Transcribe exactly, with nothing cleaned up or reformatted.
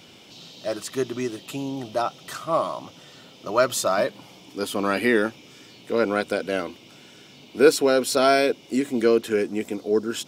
at it's good to be the king dot com. The website, this one right here, go ahead and write that down. This website, you can go to it and you can order stuff.